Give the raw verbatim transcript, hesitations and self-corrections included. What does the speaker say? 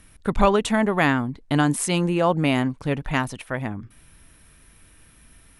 Cropole turned around, and on seeing the old man, cleared a passage for him.